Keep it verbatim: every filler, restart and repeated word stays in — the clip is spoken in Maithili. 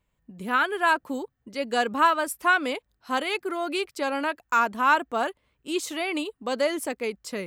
ध्यान राखू जे गर्भावस्थामे हरेक रोगीक चरणक आधार पर ई श्रेणी बदलि सकैत छै।